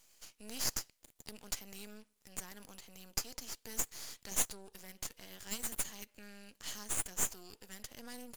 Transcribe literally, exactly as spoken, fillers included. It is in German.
nicht im Unternehmen, in seinem Unternehmen tätig bist, dass du eventuell Reisezeiten hast, dass du eventuell mal in den